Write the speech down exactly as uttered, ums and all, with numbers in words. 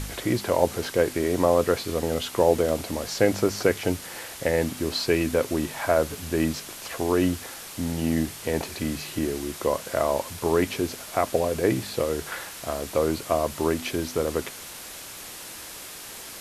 Is to obfuscate the email addresses. I'm going to scroll down to my census section, and you'll see that we have these three new entities here. We've got our breaches Apple I D, so uh, those are breaches that have